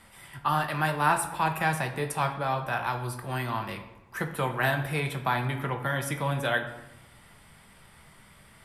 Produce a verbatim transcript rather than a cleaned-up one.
Uh, in my last podcast, I did talk about that I was going on a crypto rampage of buying new cryptocurrency coins that are